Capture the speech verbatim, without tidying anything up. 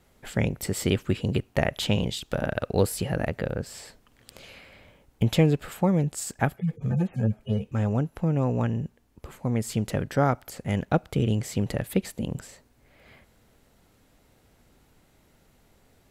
Frank to see if we can get that changed, but we'll see how that goes. In terms of performance, after my one point oh one performance seemed to have dropped, and updating seemed to have fixed things.